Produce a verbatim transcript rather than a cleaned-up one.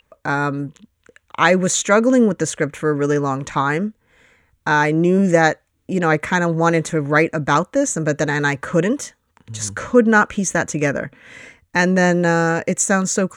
Um, I was struggling with the script for a really long time. I knew that, you know, I kind of wanted to write about this, and but then and I couldn't, just mm. could not piece that together. And then uh, It Sounds So